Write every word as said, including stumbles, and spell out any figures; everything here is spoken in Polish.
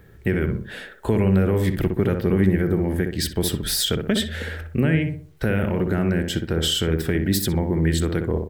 nie wiem, koronerowi, prokuratorowi nie wiadomo w jaki sposób strzepać. No i te organy, czy też twoi bliscy mogą mieć do tego